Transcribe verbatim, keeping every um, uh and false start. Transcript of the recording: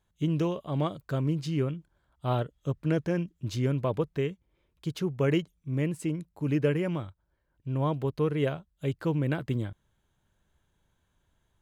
ᱤᱧ ᱫᱚ ᱟᱢᱟᱜ ᱠᱟᱹᱢᱤ ᱡᱤᱭᱚᱱ ᱟᱨ ᱟᱹᱯᱱᱟᱹᱛᱟᱱ ᱡᱤᱭᱚᱱ ᱵᱟᱵᱚᱫᱛᱮ ᱠᱤᱪᱷᱩ ᱵᱟᱹᱲᱤᱡ ᱢᱮᱱᱥᱤᱧ ᱠᱩᱞᱤ ᱫᱟᱲᱮᱭᱟᱢᱟ ᱱᱚᱶᱟ ᱵᱚᱛᱚᱨ ᱨᱮᱭᱟᱜ ᱟᱹᱭᱠᱟᱹᱣ ᱢᱮᱱᱟᱜ ᱛᱤᱧᱟᱹ ᱾